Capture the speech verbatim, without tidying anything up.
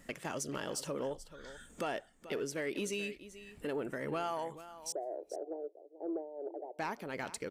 like a thousand miles total, but it was very easy and it went very well. So, and then I got back and I got to go